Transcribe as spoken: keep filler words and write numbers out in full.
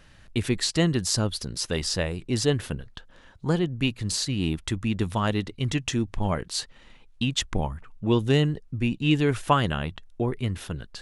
If extended substance, they say, is infinite, let it be conceived to be divided into two parts. Each part will then be either finite or infinite.